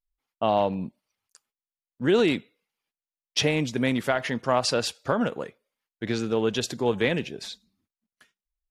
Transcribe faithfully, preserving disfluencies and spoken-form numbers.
um, really change the manufacturing process permanently because of the logistical advantages.